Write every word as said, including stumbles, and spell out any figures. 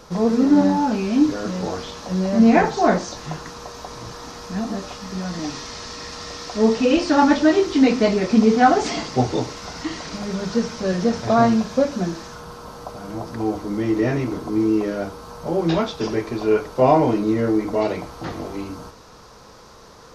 Go to the line. Air Force. And the Air Force. Well, that should be on there. Okay, so how much money did you make that year? Can you tell us? We were just uh, just buying equipment. I don't know if we made any, but we uh, oh we must have, because the following year we bought it. You know, we